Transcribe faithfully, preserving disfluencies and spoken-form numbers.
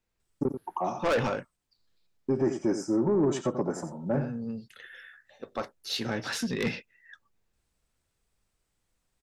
とかはいはい。出てきてすごい美味しかったですもんね。うん、やっぱ違いますね。